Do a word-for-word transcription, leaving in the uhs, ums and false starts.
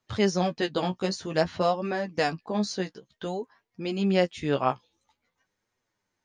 présente donc sous la forme d'un concerto miniature.